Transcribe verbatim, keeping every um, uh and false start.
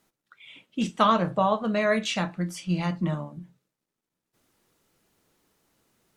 He thought of all the married shepherds he had known.